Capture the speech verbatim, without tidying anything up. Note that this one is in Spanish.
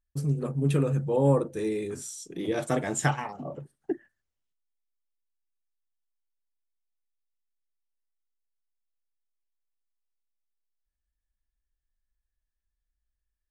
los, mucho los deportes y ya estar cansado.